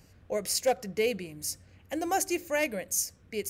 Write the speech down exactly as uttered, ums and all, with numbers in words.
or obstructed day beams, and the musty fragrance, be it